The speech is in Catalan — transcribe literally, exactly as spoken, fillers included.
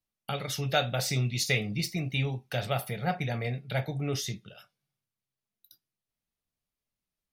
El resultat va ser un disseny distintiu que es va fer ràpidament recognoscible.